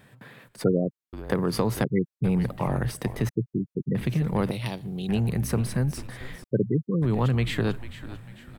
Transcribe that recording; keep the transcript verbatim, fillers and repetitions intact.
so that the results that we obtain are statistically significant or they have meaning in some sense. But additionally, we want to make sure that